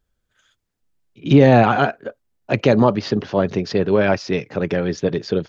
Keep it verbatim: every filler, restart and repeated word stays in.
Yeah, I, again, might be simplifying things here. The way I see it kind of go is that it's sort of